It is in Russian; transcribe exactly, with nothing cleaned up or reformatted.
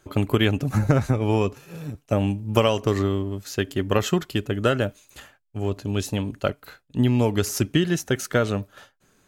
конкурентам, вот, там брал тоже всякие брошюрки и так далее, вот, и мы с ним так немного сцепились, так скажем,